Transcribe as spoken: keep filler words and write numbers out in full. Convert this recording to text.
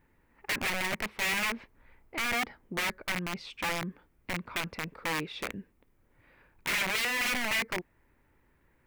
at my nine to five and work on my stream and content creation. I really want to work